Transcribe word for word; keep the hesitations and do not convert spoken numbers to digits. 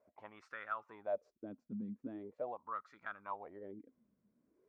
can he stay healthy? That's that's the big thing. Phillip Brooks, you kind of know what you're going to get.